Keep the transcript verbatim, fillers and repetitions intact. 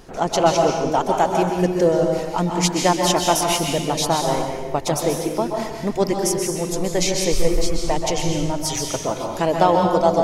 Același lucru, de atâta timp cât am câștigat și acasă și în deplasare cu această echipă, nu pot decât să fiu mulțumită și să-i felicit pe acești minunați jucători, care dau încă o dată